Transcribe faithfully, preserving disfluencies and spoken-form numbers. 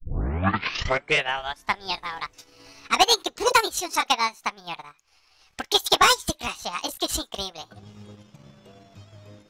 ¿Por qué he dado a esta mierda ahora? A ver en qué puta misión se ha quedado esta mierda. Porque es que vais de crashea, es que es increíble.